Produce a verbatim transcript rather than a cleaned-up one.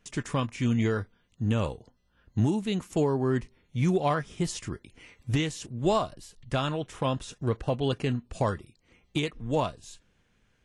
Mister Trump Junior, no. Moving forward, you are history. This was Donald Trump's Republican Party. It was